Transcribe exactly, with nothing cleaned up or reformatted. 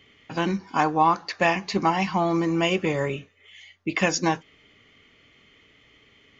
I walked back to my home in Mayberry because nothing